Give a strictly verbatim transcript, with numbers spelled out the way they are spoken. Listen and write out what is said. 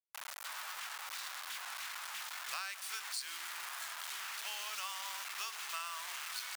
like the dew poured on the mount.